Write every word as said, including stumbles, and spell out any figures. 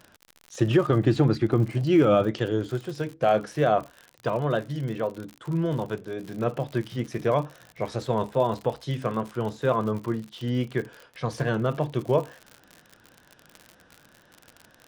C'est dur comme question parce que comme tu dis, euh, avec les réseaux sociaux, c'est vrai que tu as accès à littéralement la vie, mais genre de tout le monde en fait, de, de n'importe qui, et cetera. Genre que ça soit un, fort- un sportif, un influenceur, un homme politique, j'en sais rien, n'importe quoi.